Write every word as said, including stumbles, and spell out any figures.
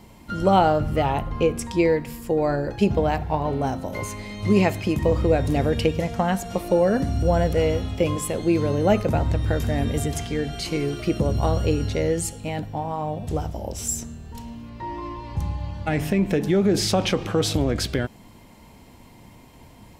love that it's geared for people at all levels. We have people who have never taken a class before. One of the things that we really like about the program is it's geared to people of all ages and all levels. I think that yoga is such a personal experience.